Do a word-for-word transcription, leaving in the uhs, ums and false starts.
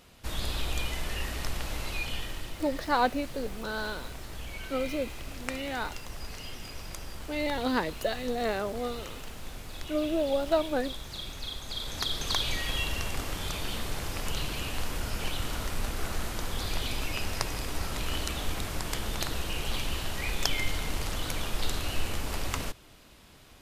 ทุกเช้าที่ตื่นมารู้สึกไม่อยากไม่อยากหายใจแล้วอะรู้สึกว่าทำไม